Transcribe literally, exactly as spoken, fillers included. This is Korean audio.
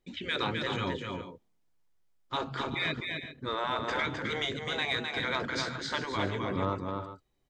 시키면 안 되죠. 아, 그게, 아, 그, 그림이 이만하게 들어간 그 사료가 아니구나.